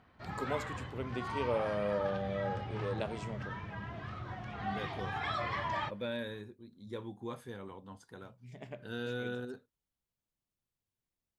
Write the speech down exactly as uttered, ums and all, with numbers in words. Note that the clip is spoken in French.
Comment est-ce que tu pourrais me décrire euh, la région, toi? D'accord. Ah ben, il y a beaucoup à faire alors dans ce cas-là. Je me doute. Euh,